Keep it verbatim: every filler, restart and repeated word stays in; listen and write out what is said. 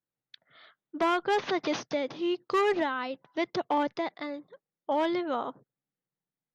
Barker suggested he co-write with author Ellen Oliver.